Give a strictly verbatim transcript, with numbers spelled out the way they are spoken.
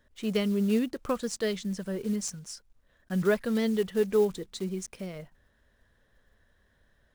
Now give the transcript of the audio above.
She then renewed the protestations of her innocence, and recommended her daughter to his care.